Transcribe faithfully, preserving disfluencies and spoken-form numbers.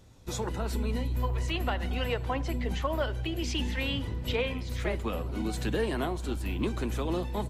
The sort of person we need. Overseen by the newly appointed controller of B B C Three, James Treadwell, who was today announced as the new controller of